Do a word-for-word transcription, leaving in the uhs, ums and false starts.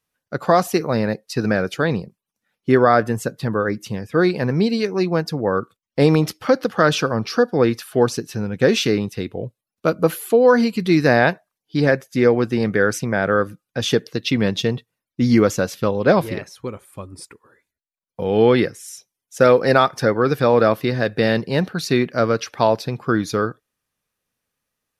across the Atlantic to the Mediterranean. He arrived in September eighteen oh three and immediately went to work, aiming to put the pressure on Tripoli to force it to the negotiating table. But before he could do that, he had to deal with the embarrassing matter of a ship that you mentioned, the U S S Philadelphia. Yes, what a fun story. Oh, yes. So in October, the Philadelphia had been in pursuit of a Tripolitan cruiser.